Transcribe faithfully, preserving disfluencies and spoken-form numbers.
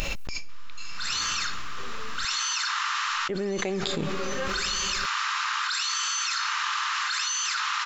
Рыбные коньки.